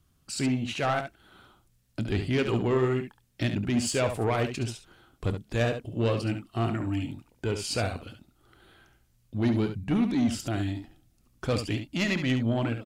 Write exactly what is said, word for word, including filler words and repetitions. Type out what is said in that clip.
scene shot, to hear the word and to be self-righteous, but that wasn't honoring the Sabbath. We would do these things because the enemy wanted